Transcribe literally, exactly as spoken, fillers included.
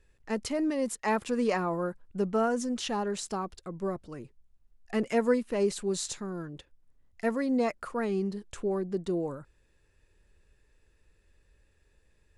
At ten minutes after the hour, the buzz and chatter stopped abruptly, and every face was turned, every neck craned toward the door.